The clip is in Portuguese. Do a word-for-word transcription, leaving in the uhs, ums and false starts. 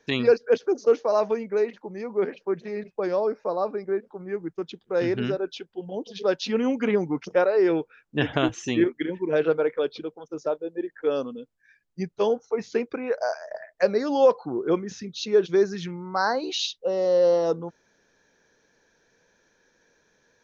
Sim. E as, as pessoas falavam inglês comigo, eu respondia em espanhol e falavam inglês comigo. Então, tipo, pra uhum. eles era tipo um monte de latino e um gringo, que era eu. Ah, sim. O gringo no resto da América Latina, como você sabe, é americano, né? Então, foi sempre... É, é meio louco. Eu me senti, às vezes, mais... É, no